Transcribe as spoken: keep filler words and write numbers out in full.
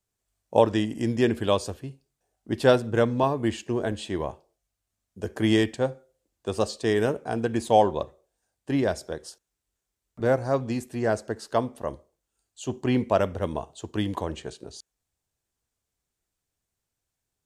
or the Indian philosophy, which has Brahma, Vishnu and Shiva, the creator, the sustainer and the dissolver, three aspects. Where have these three aspects come from? Supreme Parabrahma, Supreme Consciousness.